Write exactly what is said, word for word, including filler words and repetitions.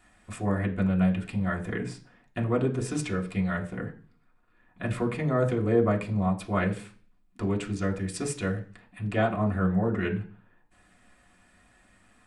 for had been a knight of King Arthur's, and wedded the sister of King Arthur. And for King Arthur lay by King Lot's wife, the which was Arthur's sister, and gat on her Mordred,